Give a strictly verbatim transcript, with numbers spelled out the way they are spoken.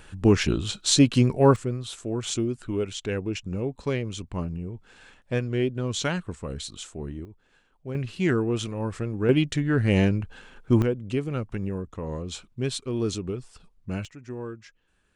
bushes, seeking orphans, forsooth, who had established no claims upon you, and made no sacrifices for you, when here was an orphan ready to your hand, who had given up in your cause Miss Elizabeth, Master George,